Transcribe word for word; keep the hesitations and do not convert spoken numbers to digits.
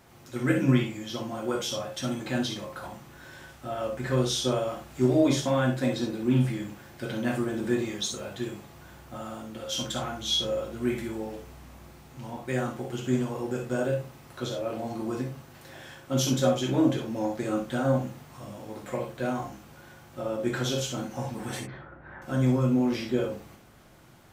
the written reviews on my website, tony mackenzie dot com, uh, because uh, you always find things in the review that are never in the videos that I do. And uh, sometimes uh, the review will mark the amp up as being a little bit better because I had longer with it, and sometimes it won't. It will mark the amp down uh, or the product down uh, because I've spent longer with it, and you learn more as you go.